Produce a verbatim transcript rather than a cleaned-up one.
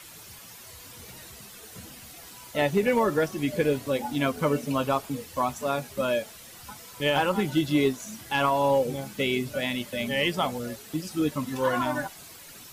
Yeah, if he'd been more aggressive, he could have, like, you know, covered some ledge options with Frost Slash, but yeah. I don't think G G is at all yeah. phased by anything. Yeah, he's not worried. He's just really comfortable right now.